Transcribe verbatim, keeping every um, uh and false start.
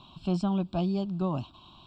faisant le paillet de Goa.